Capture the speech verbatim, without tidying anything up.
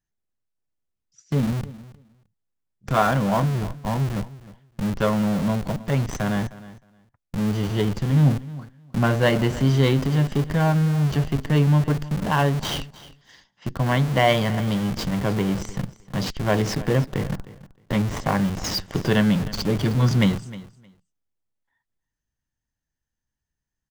Sim, claro, óbvio, óbvio. Então não, não compensa, né? De jeito nenhum. Mas aí desse jeito já fica, já fica aí uma oportunidade. Fica uma ideia na mente, na cabeça. Acho que vale super a pena pensar nisso futuramente, daqui a alguns meses.